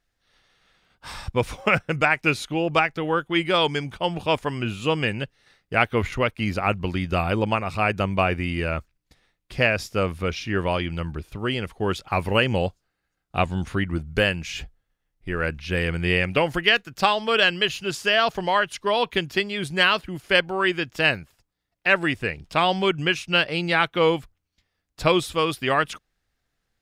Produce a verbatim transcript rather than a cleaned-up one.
Before back to school, back to work we go. Mimkomcha from Zumin, Yaakov Shwekey's Ad B'li Dai, Laman Achai done by the uh, cast of uh, Shir Volume Number Three, and of course Avremel, Avram Fried with Bench here at J M in the A M. Don't forget the Talmud and Mishnah sale from Art Scroll continues now through February the tenth. Everything Talmud, Mishnah, Ein Yaakov, Tosfos, the Art Scroll.